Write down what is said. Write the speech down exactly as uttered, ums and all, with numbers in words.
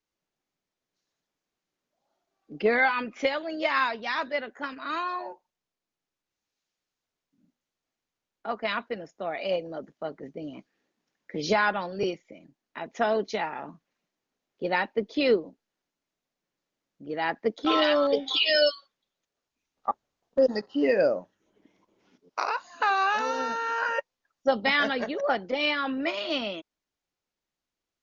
Girl, I'm telling y'all, y'all better come on. Okay, I'm finna start adding motherfuckers then. Because y'all don't listen. I told y'all, get out the queue. Get out the queue. Get out the queue. I'm in the queue. Ah. Savannah, you a damn man.